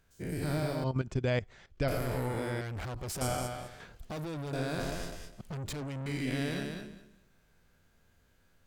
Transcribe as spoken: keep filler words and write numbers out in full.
uh, moment today. Definitely and help us out. Other than that, until we meet again.